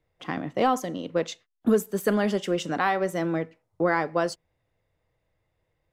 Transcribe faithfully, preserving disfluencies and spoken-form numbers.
time if they also need, which was the similar situation that I was in where, where I was